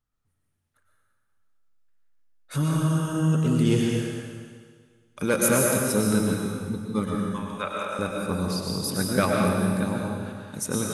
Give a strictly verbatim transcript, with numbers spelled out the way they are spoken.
آه اللي لا، سألتك السؤال ده من- متكرر. آه، لا لا، خلاص خلاص، رجعه رجعه. هسألك